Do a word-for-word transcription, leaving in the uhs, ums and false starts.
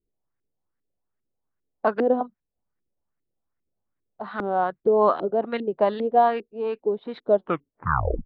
अगर हम हाँ, तो अगर मैं निकलने का ये कोशिश कर सकती हूँ